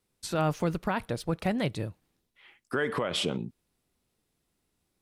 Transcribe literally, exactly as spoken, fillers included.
uh, for the practice? What can they do? Great question.